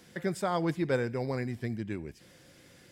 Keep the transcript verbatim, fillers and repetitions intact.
reconcile with you, but I don't want anything to do with you.